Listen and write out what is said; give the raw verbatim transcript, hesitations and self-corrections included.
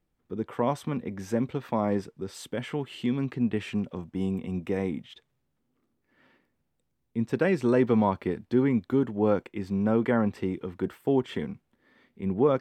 but the craftsman exemplifies the special human condition of being engaged. In today's labor market, doing good work is no guarantee of good fortune. In work,